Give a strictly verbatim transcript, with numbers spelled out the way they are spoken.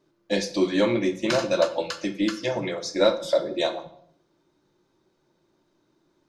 Estudió medicina de la Pontificia Universidad Javeriana.